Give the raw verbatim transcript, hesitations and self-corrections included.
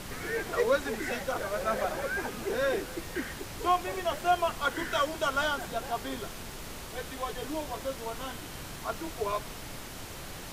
Hawezi mzika hapa. Eh. So mimi nasema hatutaunda alliance ya kabila. Eti Wajaluo wazazi wa nani? Hatuko hapo.